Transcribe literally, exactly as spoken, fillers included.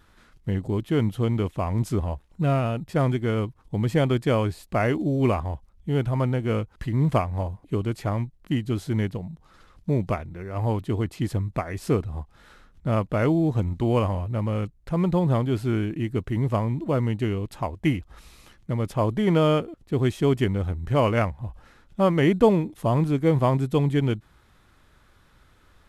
美国眷村的房子哈，那像这个我们现在都叫白屋啦哈，因为他们那个平房哈，有的墙壁就是那种木板的，然后就会漆成白色的哈。那白屋很多了哈，那么他们通常就是一个平房外面就有草地，那么草地呢就会修剪得很漂亮哈。那每一栋房子跟房子中间的